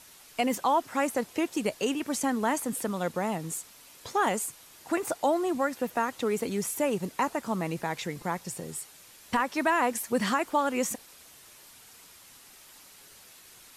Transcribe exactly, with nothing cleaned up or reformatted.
And is all priced at fifty to eighty percent less than similar brands. Plus, Quince only works with factories that use safe and ethical manufacturing practices. Pack your bags with high-quality...